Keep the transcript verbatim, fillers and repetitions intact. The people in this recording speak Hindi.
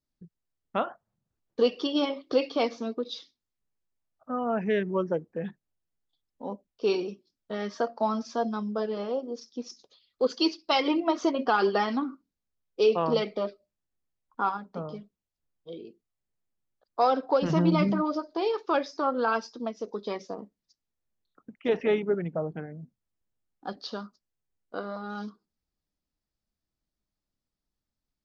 हाँ। ट्रिक ही है, ट्रिक है इसमें कुछ? हाँ है, बोल सकते हैं। ओके। ऐसा कौन सा नंबर है जिसकी उसकी स्पेलिंग में से निकालना है ना, एक हाँ लेटर? हाँ ठीक हाँ। है। एक- और कोई सा भी लेटर हम्म, हो सकता है या फर्स्ट और लास्ट में से कुछ ऐसा है? कैसे यहीं पे भी निकाला करेंगे। अच्छा। अ,